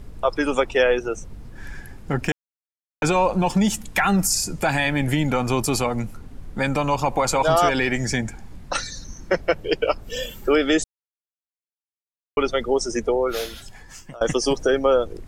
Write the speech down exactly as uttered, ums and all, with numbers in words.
Ein bisschen Verkehr ist es. Okay. Also noch nicht ganz daheim in Wien dann sozusagen, wenn da noch ein paar Sachen ja. zu erledigen sind. Ja, du, ich weiß, das ist mein großes Idol und ich versuche da immer